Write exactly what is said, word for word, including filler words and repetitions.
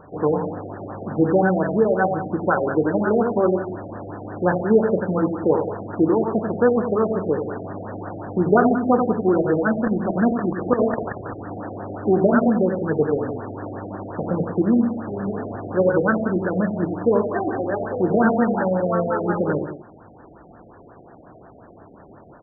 ובין המגיע אליו בשיטה, ובין הוא לא יכול להכריח את עצמו לכתוב, כי לא רוצה לכתוב או שלא לכתוב. כי גם לכתוב כפול, אבל מה שמתאמץ לכתוב, הוא גם כן בעצם מדבר. אתם מסכימים? ובמה שמתאמץ לכתוב, הוא גם כן מתאמץ.